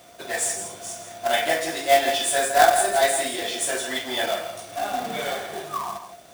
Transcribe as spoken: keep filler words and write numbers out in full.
the decimals. And I get to the end and she says, that's it? I say, yeah. She says, read me another.